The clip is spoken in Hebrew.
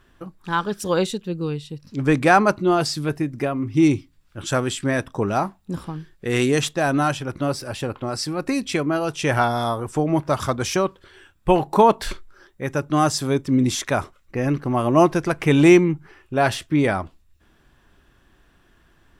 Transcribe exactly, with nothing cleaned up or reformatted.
הארץ רועשת וגועשת. וגם התנועה הסביבתית, גם היא, עכשיו השמיעה את קולה. נכון. יש טענה של התנועה, של התנועה הסביבתית, שאומרת שהרפורמות החדשות פורקות את התנועה הסביבתית מנשקה, כן? כלומר, לא נותנת לה כלים להשפיע.